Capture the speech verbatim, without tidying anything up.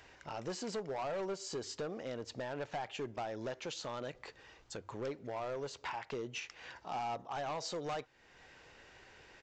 Uh, this is a wireless system, and it's manufactured by Letrasonic. It's a great wireless package. Uh, I also like